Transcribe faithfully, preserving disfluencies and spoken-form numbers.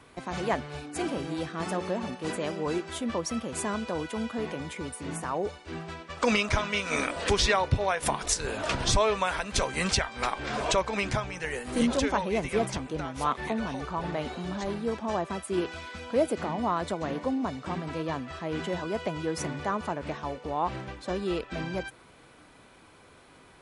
發起人星期二下晝舉行記者會，宣布星期三到中區警署自首。公民抗命不是要破壞法治，所以我們很早已經講了，做公民抗命的人。佔中發起人之一陳健民話：公民抗命唔係要破壞法治。佢一直講話，作為公民抗命嘅人係最後一定要承擔法律嘅後果，所以明日。